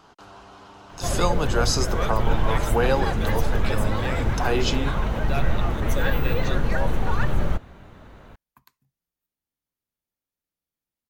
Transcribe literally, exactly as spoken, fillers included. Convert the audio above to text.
The film addresses the problem of whale and dolphin killing in Taiji.